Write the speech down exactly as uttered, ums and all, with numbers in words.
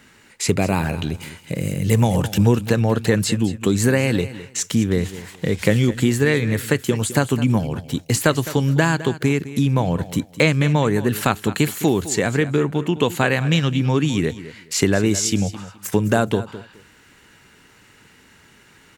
separarli, eh, le morti, morte, morte anzitutto. Israele, scrive eh, Cagnoux, che Israele in effetti è uno stato di morti, è stato fondato per i morti, è memoria del fatto che forse avrebbero potuto fare a meno di morire se l'avessimo fondato